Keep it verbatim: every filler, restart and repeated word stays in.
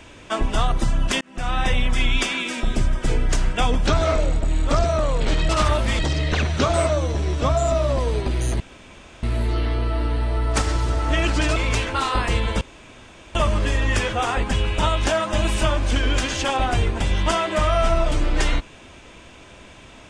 Not deny me. Now go, go, go, go. It will be mine, so divine. I'll tell the sun to shine.